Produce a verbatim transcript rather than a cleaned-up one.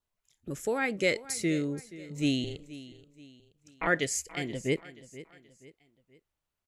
Before I get to the artist end of it,